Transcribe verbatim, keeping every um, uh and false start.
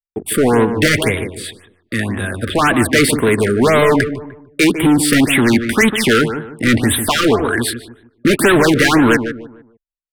for decades. And uh, the plot is basically that a rogue eighteenth century preacher and his followers make their way down